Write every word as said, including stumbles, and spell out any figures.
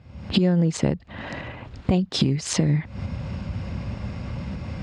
He only said, "Thank you, sir."